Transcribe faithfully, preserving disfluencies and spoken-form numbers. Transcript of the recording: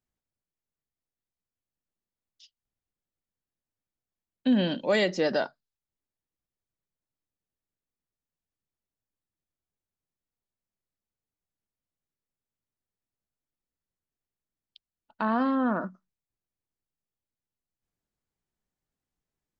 嗯，我也觉得。啊，